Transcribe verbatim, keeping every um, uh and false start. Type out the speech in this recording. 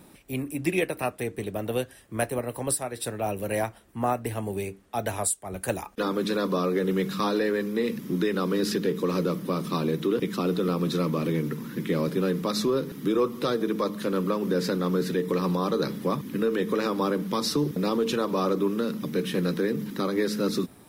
ඉන් ඉදිරියට තත්ත්වය පිළිබඳව මැතිවරණ කොමසාරිස් ජෙනරාල්වරයා මාධ්‍ය හමුවේ අදහස් පළ කළා. නාමජනා බාර ගැනීමේ කාලය වෙන්නේ උදේ නවය සිට එකොළහ දක්වා කාලය තුල. ඒ කාලය තුල නාමජනා බාර ගැනීම හැකියාව තියෙනවා. ඉන්පසුව විරෝධතා ඉදිරිපත් කරන බ්ලොග් දැසන් නවය සිට එකොළහ මාර දක්වා. එන මේ එකොළහ මාරෙන් පසු නාමජනා බාර දුන්න අපේක්ෂා නැතරින් තරගයේ සදසු